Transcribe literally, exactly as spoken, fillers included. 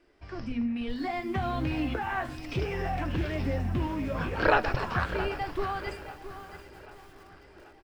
Dimmi le nomi, Best Killer, campione del buio, Ratatata.